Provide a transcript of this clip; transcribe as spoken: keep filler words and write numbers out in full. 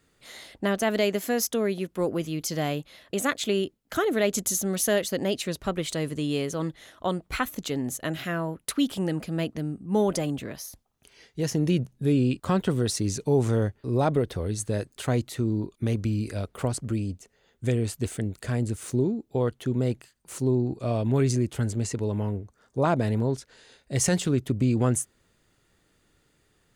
Now, Davide, the first story you've brought with you today is actually kind of related to some research that Nature has published over the years on, on pathogens and how tweaking them can make them more dangerous. Yes, indeed. The controversies over laboratories that try to maybe uh, crossbreed various different kinds of flu or to make flu uh, more easily transmissible among lab animals, essentially to be once